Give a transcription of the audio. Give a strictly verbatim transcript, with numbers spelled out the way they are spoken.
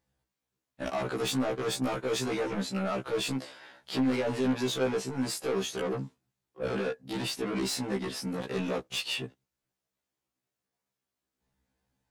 Yani arkadaşın da arkadaşın da arkadaşı da gelmesin. Yani arkadaşın kimle geleceğini bize söylesin, liste oluşturalım. Öyle girişte böyle isim de girsinler elli altmış kişi.